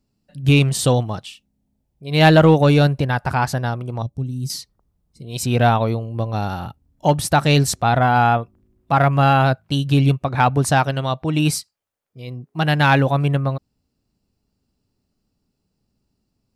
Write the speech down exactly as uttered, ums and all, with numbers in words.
game so much. Nilalaro ko yon, tinatakasan namin yung mga police. Sinisira ko yung mga obstacles para para matigil yung paghabol sa akin ng mga police. Mananalo kami ng mga